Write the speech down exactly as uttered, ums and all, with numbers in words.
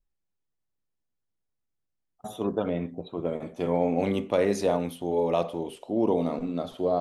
Assolutamente, assolutamente. O- Ogni paese ha un suo lato oscuro, una, una sua